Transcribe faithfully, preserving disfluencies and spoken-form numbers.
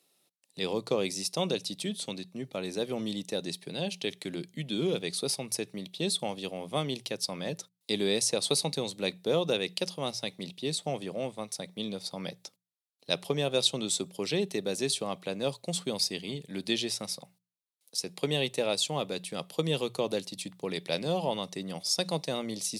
Les records existants d'altitude sont détenus par les avions militaires d'espionnage tels que le U deux avec soixante-sept mille pieds soit environ vingt mille quatre cents mètres et le S R soixante et onze Blackbird avec quatre-vingt-cinq mille pieds soit environ vingt-cinq mille neuf cents mètres. La première version de ce projet était basée sur un planeur construit en série, le D G cinq cents. Cette première itération a battu un premier record d'altitude pour les planeurs en atteignant cinquante et un mille six